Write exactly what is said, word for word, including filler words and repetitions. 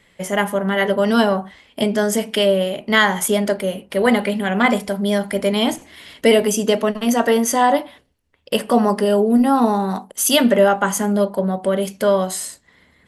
empezar a formar algo nuevo. Entonces que nada, siento que, que bueno, que es normal estos miedos que tenés, pero que si te pones a pensar, es como que uno siempre va pasando como por estos